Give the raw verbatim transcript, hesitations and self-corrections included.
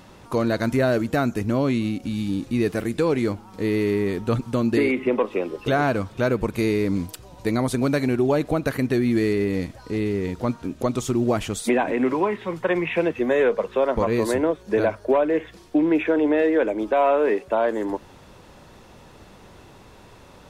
con la cantidad de habitantes, ¿no? Y, y, y de territorio, eh, do, donde... Sí, cien por ciento. Claro, claro, porque tengamos en cuenta que en Uruguay, ¿cuánta gente vive? Eh, ¿cuánto, ¿Cuántos uruguayos? Mira, en Uruguay son tres millones y medio de personas, Por más eso, o menos, de claro. las cuales un millón y medio, la mitad, está en el